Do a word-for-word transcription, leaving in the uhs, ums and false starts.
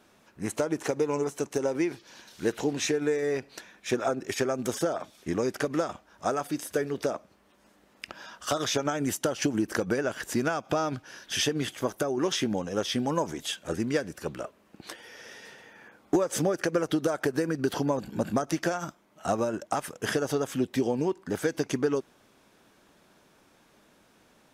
ניסתה להתקבל לאוניברסיטת תל אביב לתחום של, של, של הנדסה, היא לא התקבלה, על אף הצטיינותה. אחר שנה היא ניסתה שוב להתקבל, אך ציינה הפעם ששם משפחתה הוא לא שמעון, אלא שמעונוביץ', אז היא מיד התקבלה. הוא עצמו התקבל לתעודה אקדמית בתחום המתמטיקה, אבל החל לעשות אפילו טירונות, לפתע קיבל עוד